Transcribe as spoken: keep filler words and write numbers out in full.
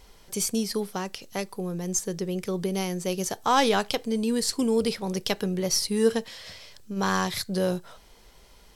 Het is niet zo vaak, hè, komen mensen de winkel binnen en zeggen ze, ah ja, ik heb een nieuwe schoen nodig, want ik heb een blessure. Maar de